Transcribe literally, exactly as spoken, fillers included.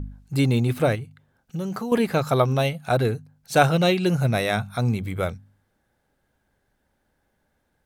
दिनैनिफ्राय, नोंखौ रैखा खालामनाय आरो जाहोनाय-लोंहोनाया आंनि बिबान।